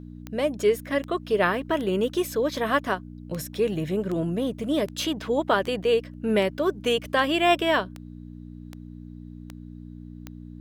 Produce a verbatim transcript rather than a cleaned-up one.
मैं जिस घर को किराए पर लेने की सोच रहा था, उसके लिविंग रूम में इतनी अच्छी धूप आती देख मैं तो देखता ही रह गया।